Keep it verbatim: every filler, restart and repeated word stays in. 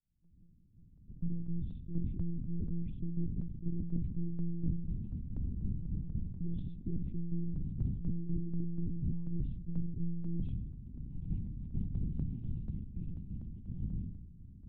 I'll stitching here so you can fit in between. The stitching will lean on our split ends.